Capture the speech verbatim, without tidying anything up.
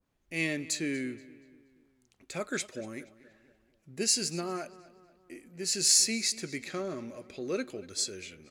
And to Tucker's point, this is not, this has ceased to become a political decision